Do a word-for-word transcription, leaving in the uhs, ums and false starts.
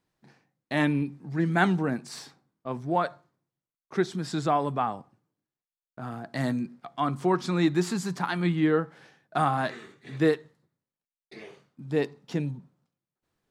and remembrance of what Christmas is all about. Uh, and unfortunately, this is the time of year uh, that that can